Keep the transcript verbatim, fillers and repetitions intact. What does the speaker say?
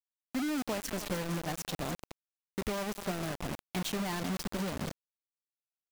Lydia's voice was heard in the vestibule. The door was thrown open, and she ran into the room.